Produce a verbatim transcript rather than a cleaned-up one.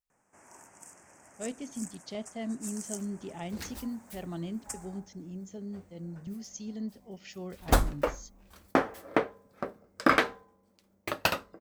Heute sind die Chatham-Inseln die einzigen permanent bewohnten Inseln der New Zealand Offshore Islands.